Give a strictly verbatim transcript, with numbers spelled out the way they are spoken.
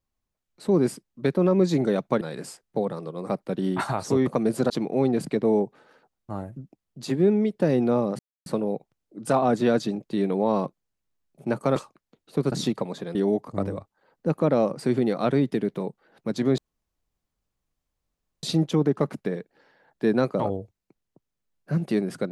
そうです。ベトナム人がやっぱりないです。ポーランドの中だったり、ああ、そそういうかうか。珍しいも多いんですけど、はい。自分みたいな、その、ザ・アジア人っていうのは、なかなか人たちしいかもしれない、大うん。阪では。だから、そういうふうに歩いてると、まあ、自分身長でかくて、で、なんか、おう。なんていうんですかね、